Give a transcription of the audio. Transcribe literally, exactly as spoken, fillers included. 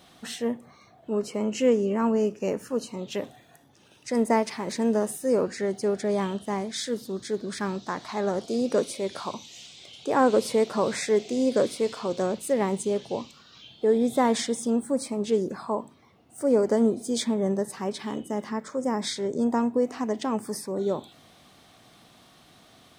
是母权制已让位给父权制，正在产生的私有制就这样在氏族制度上打开了第一个缺口。第二个缺口是第一个缺口的自然结果。由于在实行父权制以后，富有的女继承人的财产在她出嫁时应当归她的丈夫所有，